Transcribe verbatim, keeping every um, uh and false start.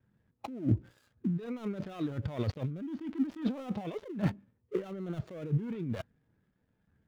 Ko. Det namnet har jag aldrig hört talas om, men du fick precis höra talas om det. Ja, men menar före du ringde.